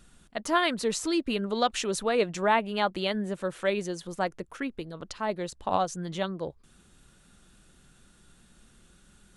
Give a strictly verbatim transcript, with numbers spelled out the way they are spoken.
At times, her sleepy and voluptuous way of dragging out the ends of her phrases was like the creeping of a tiger's paws in the jungle.